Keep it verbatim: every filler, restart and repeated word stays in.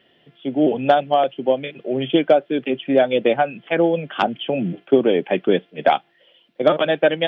지구 온난화 주범인 온실가스 배출량에 대한 새로운 감축 목표를 발표했습니다. 백악관에 따르면